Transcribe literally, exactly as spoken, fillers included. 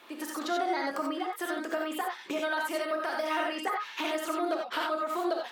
Y te escucho ordenando comida, solo en tu camisa, viendo la acción de muerta de la risa. En nuestro mundo, amor profundo.